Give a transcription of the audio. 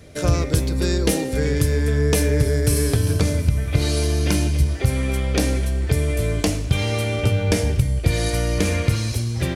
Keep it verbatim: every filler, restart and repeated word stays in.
כבד ועובד.